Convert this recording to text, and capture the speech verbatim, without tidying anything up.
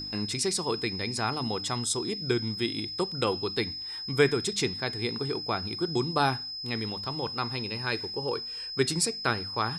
Chính sách xã hội tỉnh đánh giá là một trong số ít đơn vị top đầu của tỉnh về tổ chức triển khai thực hiện có hiệu quả nghị quyết bốn mươi ba ngày mười một tháng một năm hai nghìn không trăm hai mươi hai của Quốc hội về chính sách tài khóa